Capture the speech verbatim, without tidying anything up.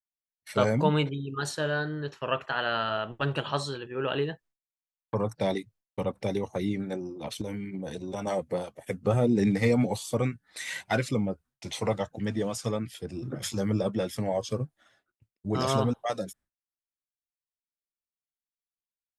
طب فاهم. كوميدي مثلا اتفرجت على بنك الحظ اللي بيقولوا عليه ده؟ اتفرجت عليه. اتفرجت عليه وحقيقي من الافلام اللي انا ب- بحبها، لان هي مؤخرا، عارف لما تتفرج على الكوميديا مثلا في الافلام اللي قبل ألفين وعشرة والافلام اللي اه. بعد